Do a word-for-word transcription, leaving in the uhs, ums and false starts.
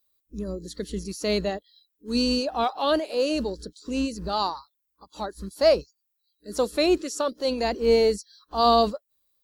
you know, the scriptures do say that we are unable to please God apart from faith. And so faith is something that is of